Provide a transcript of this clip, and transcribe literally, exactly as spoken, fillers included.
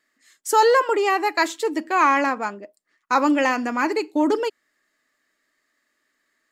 சொல்ல முடியாத கஷ்டத்துக்கு ஆளாவாங்க. அவங்கள அந்த மாதிரி கொடுமை